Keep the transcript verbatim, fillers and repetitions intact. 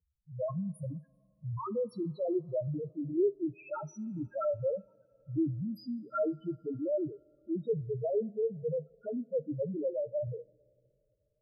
वाहन संघ मानव संचालित वाहनों के लिए एक शासी निकाय है जो जीसीआई की तुलना में उनके डिजाइन पर बहुत कम प्रतिबंध लगाता है।